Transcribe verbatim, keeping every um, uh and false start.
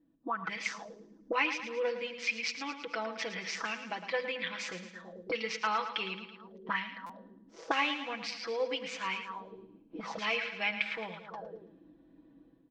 On this, wise Nur al-Din ceased not to counsel his son Badr al-Din Hasan till his hour came, and, sighing one sobbing sigh, his life went forth.